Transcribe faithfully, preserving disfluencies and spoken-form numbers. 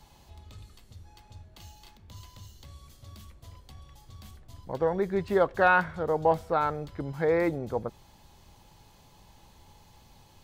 មកត្រង់នេះគឺជាឱកាសរបស់សានគឹមហេងក៏